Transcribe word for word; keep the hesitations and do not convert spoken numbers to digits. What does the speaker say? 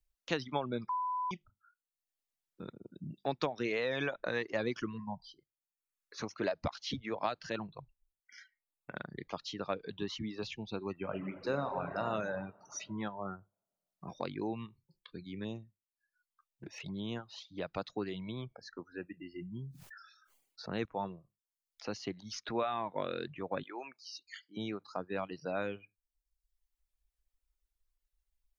quasiment le même principe euh, en temps réel euh, et avec le monde entier. Sauf que la partie durera très longtemps. Euh, les parties de, de civilisation, ça doit durer huit heures. Là, euh, pour finir euh, un royaume, entre guillemets, le finir, s'il n'y a pas trop d'ennemis, parce que vous avez des ennemis, c'en est pour un moment. Ça, c'est l'histoire euh, du royaume qui s'écrit au travers les âges.